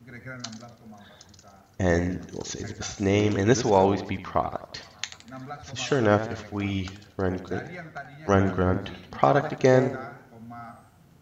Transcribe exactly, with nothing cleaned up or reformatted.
And we'll say this name, and this will always be product. So sure enough, if we run, run grunt product again,